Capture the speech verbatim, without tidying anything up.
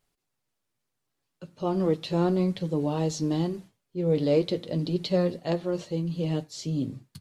Upon returning to the wise men, he related in detail everything he had seen.